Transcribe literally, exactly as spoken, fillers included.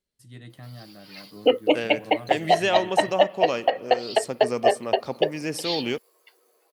gereken yerler ya. Doğru diyorsun. Evet. Oralar Hem vize alması daha kolay e, Sakız Adası'na. Kapı vizesi oluyor.